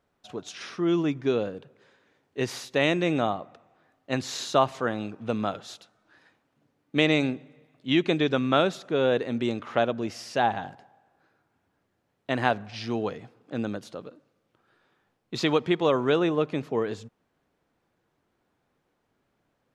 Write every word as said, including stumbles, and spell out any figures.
what's truly good is standing up and suffering the most. Meaning, you can do the most good and be incredibly sad and have joy in the midst of it. You see, what people are really looking for is